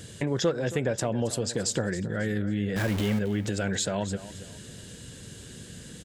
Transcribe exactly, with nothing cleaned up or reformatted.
And which I think that's how most of us got started, right? We had a game that we designed ourselves.